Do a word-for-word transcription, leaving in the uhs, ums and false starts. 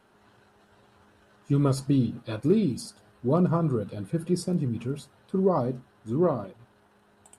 You must be at least one hundred and fifty centimeters to ride the ride.